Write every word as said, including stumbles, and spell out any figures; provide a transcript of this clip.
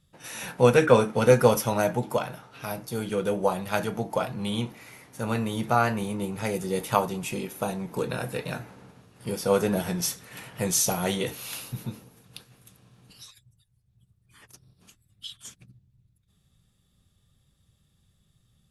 我的狗，我的狗从来不管了，它就有的玩，它就不管泥什么泥巴泥泞，它也直接跳进去翻滚啊，怎样？有时候真的很很傻眼。